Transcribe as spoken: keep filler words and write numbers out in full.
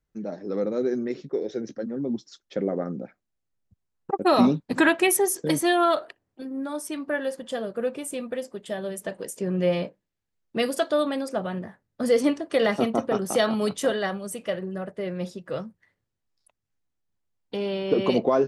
Da, la verdad, en México, o sea, en español me gusta escuchar la banda. ¿A Poco. ti? Creo que eso es, Sí. eso no siempre lo he escuchado. Creo que siempre he escuchado esta cuestión de me gusta todo menos la banda. O sea, siento que la gente pelucea mucho la música del norte de México. ¿Cómo Eh, cuál?